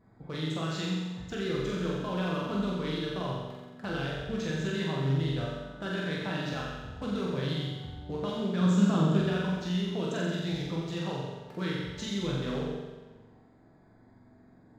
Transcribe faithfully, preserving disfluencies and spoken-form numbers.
回忆刷新，这里有舅舅爆料了混沌回忆的 bug， 看来目前是立好云里的，大家可以看一下混沌回忆。我帮目标释放最佳攻击或战绩进行攻击后，为记忆稳留。